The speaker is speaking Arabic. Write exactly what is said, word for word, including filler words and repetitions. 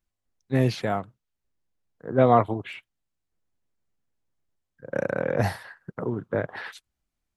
ماشي يا عم. لا معرفوش. آه، أقول.